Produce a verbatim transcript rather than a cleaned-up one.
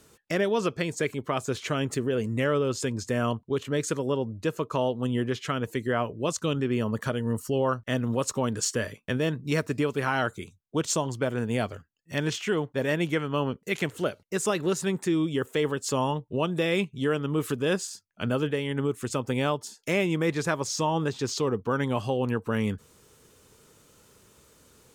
And it was a painstaking process trying to really narrow those things down, which makes it a little difficult when you're just trying to figure out what's going to be on the cutting room floor and what's going to stay. And then you have to deal with the hierarchy. Which song's better than the other? And it's true that at any given moment, it can flip. It's like listening to your favorite song. One day, you're in the mood for this. Another day, you're in the mood for something else. And you may just have a song that's just sort of burning a hole in your brain.